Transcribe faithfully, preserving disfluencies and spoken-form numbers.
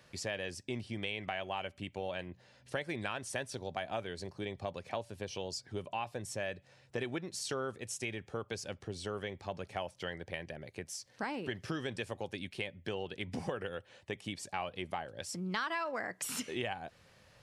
he said, as inhumane by a lot of people and, frankly, nonsensical by others, including public health officials who have often said that it wouldn't serve its stated purpose of preserving public health during the pandemic. It's right. been proven difficult that you can't build a border that keeps out a virus. Not how it works. Yeah.